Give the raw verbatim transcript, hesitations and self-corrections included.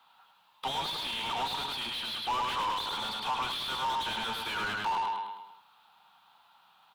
Bornstein also teaches workshops and has published several gender theory books.